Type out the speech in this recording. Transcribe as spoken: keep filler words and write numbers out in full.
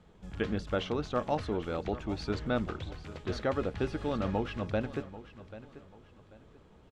Fitness specialists are also available to assist members. Discover the physical and emotional benefit